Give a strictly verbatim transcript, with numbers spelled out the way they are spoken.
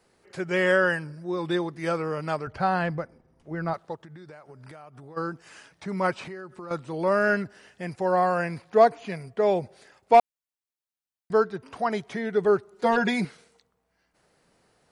to there, and we'll deal with the other another time, but we're not supposed to do that with God's Word. Too much here for us to learn and for our instruction. So, verse twenty-two to verse thirty.